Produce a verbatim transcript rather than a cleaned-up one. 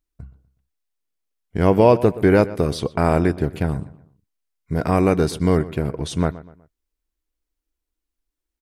Jag har valt att berätta så ärligt jag kan, med alla dess mörka och smärta.